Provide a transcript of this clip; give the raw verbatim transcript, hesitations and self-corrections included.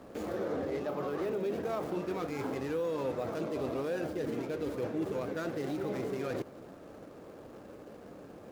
Eh, la portabilidad numérica fue un tema que generó bastante controversia, el sindicato se opuso bastante, dijo que se iba a